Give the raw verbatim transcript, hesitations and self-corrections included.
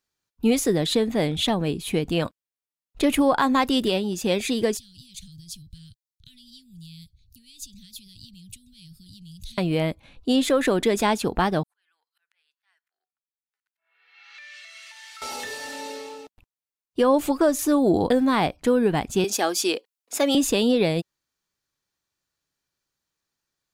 女子的身份尚未确定。这处案发地点以前是一个叫夜潮的酒吧。二零一五年，纽约警察局的一名中尉和一名探员因收受这家酒吧的贿赂而被逮捕。由福克斯五 N Y 周日晚间消息，三名嫌疑人